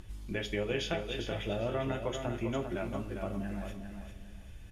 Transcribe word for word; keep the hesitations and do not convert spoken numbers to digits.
Desde Odesa se trasladaron a Constantinopla, donde permanecen.